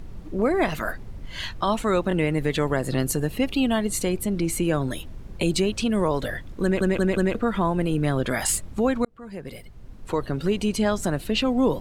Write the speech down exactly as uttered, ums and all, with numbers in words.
wherever. Offer open to individual residents of the fifty United States and D C only. Age eighteen or older. Limit, limit, limit, limit per home and email address. Void where prohibited. For complete details and official rules,